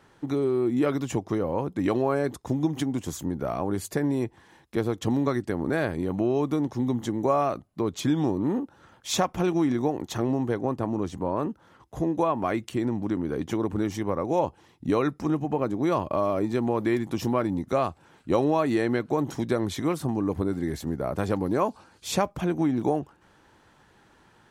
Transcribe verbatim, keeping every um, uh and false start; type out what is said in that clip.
그 이야기도 좋고요. 또 영화의 궁금증도 좋습니다. 우리 스탠리께서 전문가이기 때문에 예, 모든 궁금증과 또 질문 샵팔구일공 장문 백 원 단문 오십 원 콩과 마이케이는 무료입니다. 이쪽으로 보내주시기 바라고 열 분을 뽑아가지고요. 아, 이제 뭐 내일이 또 주말이니까 영화 예매권 두 장씩을 선물로 보내드리겠습니다. 다시 한번요. 샵팔구일공